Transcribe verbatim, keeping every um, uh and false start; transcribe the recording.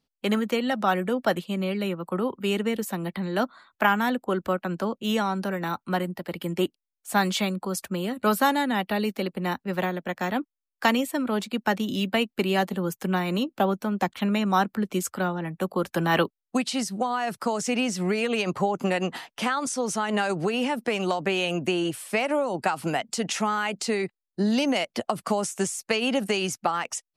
ఎనిమిదేళ్ల బాలుడు, పదిహేనేళ్ల యువకుడు వేర్వేరు సంఘటనల్లో ప్రాణాలు కోల్పోవడంతో ఈ ఆందోళన మరింత పెరిగింది. సన్షైన్ కోస్ట్ మేయర్ రొజానా నాటాలీ తెలిపిన వివరాల ప్రకారం కనీసం రోజుకి పది ఈ-బైక్ ఫిర్యాదులు వస్తున్నాయని ప్రభుత్వం తక్షణమే మార్పులు తీసుకురావాలంటూ కోరుతున్నారు. Which is why, of course, it is really important. And councils, I know we have been lobbying the federal government to try to limit, of course, the speed of these bikes